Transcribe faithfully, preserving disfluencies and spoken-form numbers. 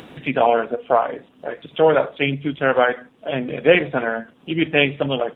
fifty dollars a fry, right? To store that same two terabytes in a data center, you'd be paying something like